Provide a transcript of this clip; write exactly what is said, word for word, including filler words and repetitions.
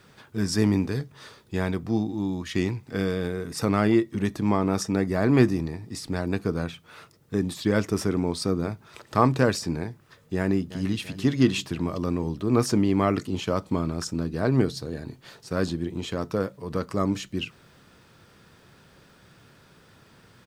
e, zeminde. Yani bu şeyin e, sanayi üretim manasına gelmediğini, ismi her ne kadar endüstriyel tasarım olsa da tam tersine yani, yani geliş yani, fikir yani, geliştirme alanı olduğu, nasıl mimarlık inşaat manasına gelmiyorsa, yani sadece bir inşaata odaklanmış bir